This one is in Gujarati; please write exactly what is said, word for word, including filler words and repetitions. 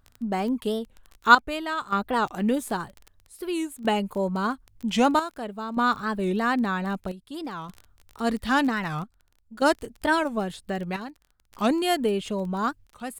બેંકે આપેલા આંકડા અનુસાર સ્વિસ બેંકોમાં જમા કરવામાં આવેલા નાણાં પૈકીના અર્ધા નાણાં ગત ત્રણ વર્ષ દરમિયાન અન્ય દેશોમાં ખસેડવામાં